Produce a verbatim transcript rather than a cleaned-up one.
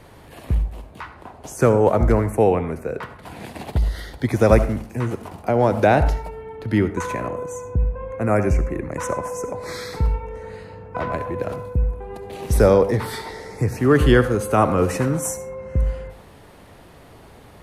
So I'm going full in with it. Because I like, I want that to be what this channel is. I know I just repeated myself, so I might be done. So if, if you were here for the stop motions,